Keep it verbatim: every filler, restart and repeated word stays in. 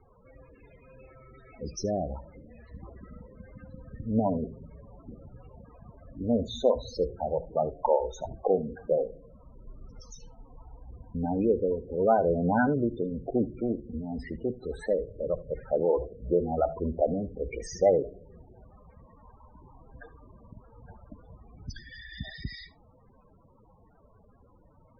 È chiaro? Noi non so se farò qualcosa con te, ma io devo trovare un ambito in cui tu innanzitutto sei, però per favore vieni all'appuntamento che sei.